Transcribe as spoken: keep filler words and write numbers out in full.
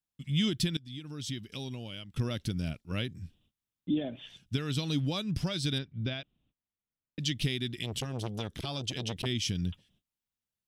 you attended the University of Illinois. I'm correct in that, right? Yes. There is only one president that educated in terms of their college education,